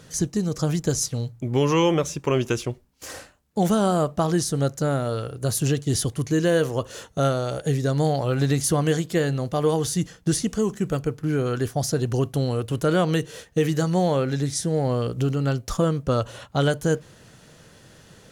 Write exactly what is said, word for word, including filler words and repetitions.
accepté notre invitation. Bonjour, merci pour l'invitation. On va parler ce matin d'un sujet qui est sur toutes les lèvres, euh, évidemment l'élection américaine. On parlera aussi de ce qui préoccupe un peu plus les Français, les Bretons euh, tout à l'heure, mais évidemment l'élection de Donald Trump à la tête